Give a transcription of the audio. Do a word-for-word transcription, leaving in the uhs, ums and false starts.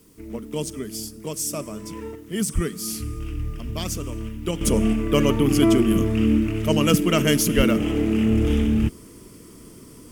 But God's grace, God's servant, His grace, Ambassador, Doctor Donald Dunze Junior Come on, let's put our hands together.